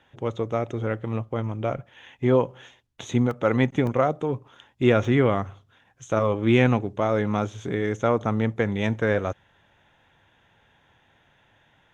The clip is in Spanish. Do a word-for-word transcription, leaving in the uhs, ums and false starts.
puestos datos, ¿será que me los pueden mandar? Y yo, si me permite un rato, y así va. He estado bien ocupado y más, eh, he estado también pendiente de las